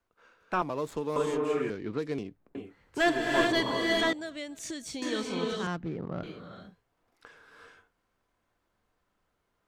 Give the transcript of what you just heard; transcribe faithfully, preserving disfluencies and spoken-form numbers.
大马都抽到那边去了，有在跟你。那那在在那边刺青有什么差别吗？